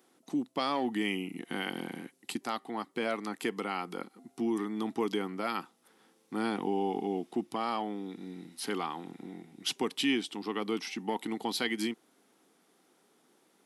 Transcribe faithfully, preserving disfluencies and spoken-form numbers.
culpar alguém é, que está com a perna quebrada por não poder andar, né, ou, ou culpar um, um, sei lá, um, um esportista, um jogador de futebol que não consegue desempenhar